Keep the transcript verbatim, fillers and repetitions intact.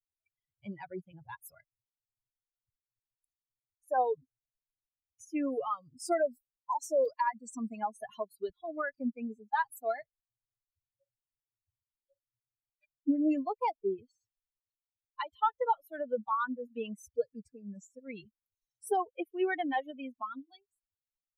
and everything of that sort. So to um, sort of also add to something else that helps with homework and things of that sort, when we look at these, I talked about sort of the bonds as being split between the three. So if we were to measure these bond lengths,